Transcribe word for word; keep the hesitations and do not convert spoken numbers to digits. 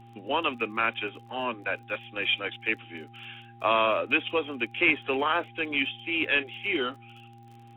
one of the matches on that Destination X pay-per-view. Uh, this wasn't the case. The last thing you see and hear